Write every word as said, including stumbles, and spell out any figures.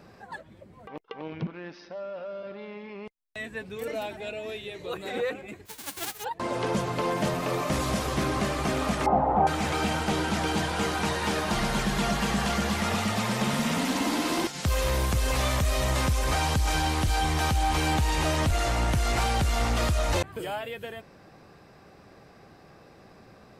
उम्र सारी से दूर आकर हो ये बना यार ये दर